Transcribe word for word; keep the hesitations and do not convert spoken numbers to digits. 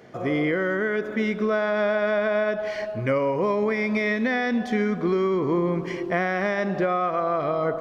The earth be glad, knowing an end to gloom and dark.